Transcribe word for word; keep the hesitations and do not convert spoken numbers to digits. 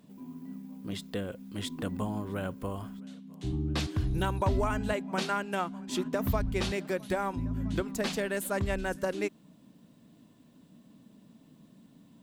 Mister Mister Bone Rapper. Number one like Manana, shoot the fucking nigga dumb. Don't touch her, that's another nigga.